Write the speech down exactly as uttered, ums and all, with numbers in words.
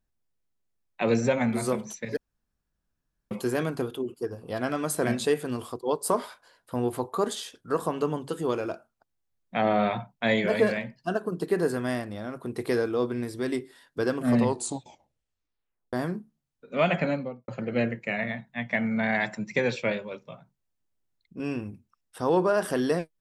او الزمن مثلا بالظبط. السابق. بالظبط زي ما انت بتقول كده، يعني انا مثلا اه. شايف ان الخطوات صح، فما بفكرش الرقم ده منطقي ولا لا. آه، انا ايوه ايوه ك... ايوه. انا كنت كده زمان، يعني انا كنت كده اللي هو بالنسبه لي ما دام أيوة. الخطوات صح، فاهم. وانا كمان برضه خلي بالك، يعني كان كنت كده شويه برضه. امم فهو بقى خلاني